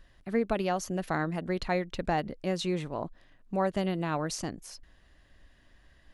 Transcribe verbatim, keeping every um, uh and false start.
Everybody else in the farm had retired to bed, as usual, more than an hour since.